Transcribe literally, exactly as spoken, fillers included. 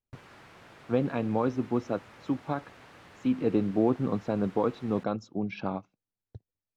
Wenn ein Mäusebussard zupackt, sieht er den Boden und seine Beute nur ganz unscharf.